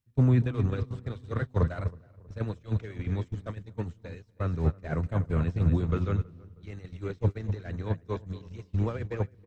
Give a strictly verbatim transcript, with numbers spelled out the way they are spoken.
Fue muy de los nuestros que nos hizo recordar esa emoción que vivimos justamente con ustedes cuando quedaron campeones en Wimbledon y en el U S Open del año dos mil diecinueve, pero